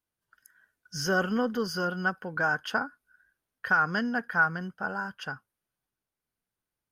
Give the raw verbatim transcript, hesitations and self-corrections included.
Zrno do zrna pogača, kamen na kamen palača.